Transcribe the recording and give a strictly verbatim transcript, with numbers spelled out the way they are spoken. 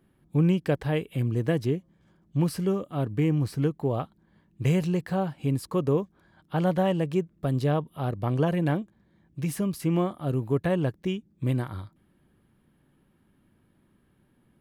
ᱩᱱᱤ ᱠᱟᱛᱷᱟᱭ ᱮᱢ ᱞᱮᱫᱟ ᱡᱮ, ᱢᱩᱥᱞᱟᱹ ᱟᱨ ᱵᱮᱼᱢᱩᱥᱞᱟᱹ ᱠᱚᱣᱟᱜ ᱰᱷᱮᱨᱞᱮᱠᱷᱟ ᱦᱤᱸᱥ ᱠᱚᱫᱚ ᱟᱞᱟᱫᱟᱭ ᱞᱟᱹᱜᱤᱫ ᱯᱟᱧᱡᱟᱵᱽ ᱟᱨ ᱵᱟᱝᱞᱟ ᱨᱮᱱᱟᱜ ᱫᱤᱥᱚᱢ ᱥᱤᱢᱟᱹ ᱟᱹᱨᱩ ᱜᱚᱴᱟᱭ ᱞᱟᱹᱠᱛᱤ ᱢᱮᱱᱟᱜᱼᱟ ᱾